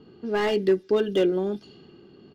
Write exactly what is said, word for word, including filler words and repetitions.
Vaille de Paul de Londres